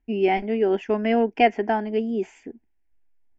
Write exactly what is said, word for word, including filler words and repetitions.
语言就有的时候没有 get 到那个意思。